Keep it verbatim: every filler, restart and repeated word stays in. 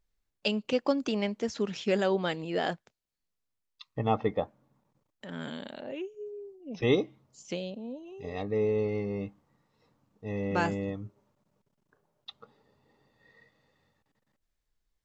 ¿En qué continente surgió la humanidad? En África. Ay, ¿Sí? sí. Eh, dale. Vas. Eh,